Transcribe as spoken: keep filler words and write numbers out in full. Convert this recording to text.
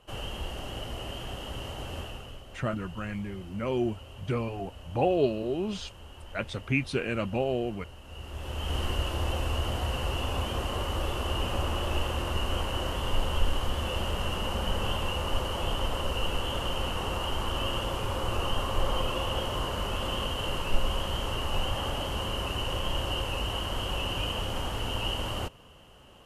Try their brand new no dough bowls. That's a pizza in a bowl with